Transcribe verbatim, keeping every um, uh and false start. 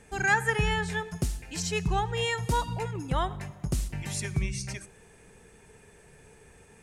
Разрежем и щейком его умнем. И все вместе в